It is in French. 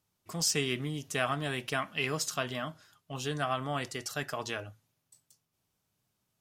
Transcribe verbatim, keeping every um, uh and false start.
Les conseillers militaires américains et australiens ont généralement été très cordiales.